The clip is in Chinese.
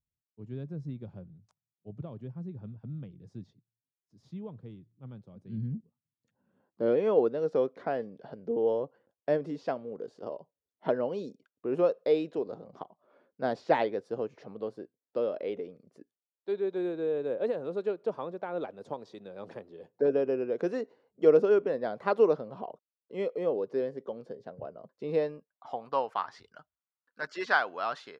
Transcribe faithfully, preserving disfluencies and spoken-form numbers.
我觉得这是一个很，我不知道，我觉得它是一个很很美的事情，只希望可以慢慢走到这一步、嗯、对，因为我那个时候看很多 N F T 项目的时候，很容易，比如说 A 做得很好，那下一个之后就全部都是都有 A 的影子。对对对对对对，而且很多时候就就好像就大家都懒得创新了那种感觉。对对对对对，可是有的时候又变成这样，他做得很好，因为因为我这边是工程相关的，今天红豆发行了，那接下来我要写